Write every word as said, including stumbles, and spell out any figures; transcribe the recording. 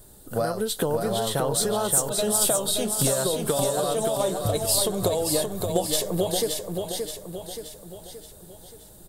Well, now just go well, against well, Chelsea, lads. Chelsea, against Chelsea. Yeah. Some goal. Yeah. Some goal. Yeah. Some goal. Yeah. Watch. Watch it. Watch it. Watch it. Watch it. Watch it.